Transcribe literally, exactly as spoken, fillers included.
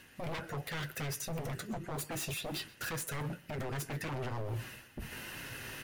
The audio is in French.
Il a pour caractéristique d'être hautement spécifique, très stable et de respecter l'environnement.